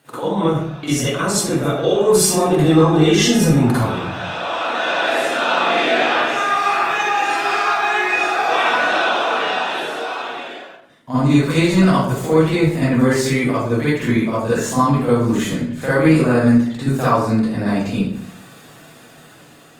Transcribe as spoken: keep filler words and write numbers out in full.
Qom is the aspect that all Islamic denominations have in common. On the occasion of the fortieth anniversary of the victory of the Islamic Revolution, February eleventh, two thousand nineteen.